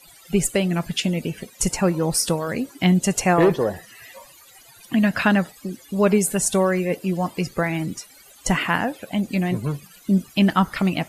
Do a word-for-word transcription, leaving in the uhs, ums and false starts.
this being an opportunity for, to tell your story and to tell, Hugely. you know, kind of what is the story that you want this brand to have. And, you know, mm-hmm. in, in upcoming ep-